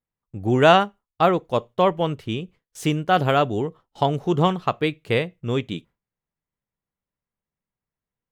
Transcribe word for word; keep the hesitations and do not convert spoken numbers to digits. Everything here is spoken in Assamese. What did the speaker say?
গোড়া আৰু কট্টৰপন্থী চিন্তাধাৰাবোৰ সংশোধন সাপেক্ষে নৈতিক